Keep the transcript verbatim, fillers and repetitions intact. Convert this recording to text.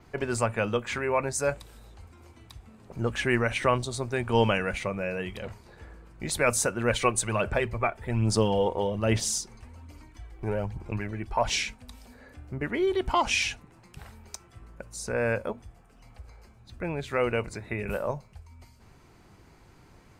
Maybe there's like a luxury one, is there? Luxury restaurant or something? Gourmet restaurant there, there you go. You used to be able to set the restaurant to be like paper napkins or, or lace, you know, and be really posh. And be really posh. Let's, uh, oh. Let's bring this road over to here a little.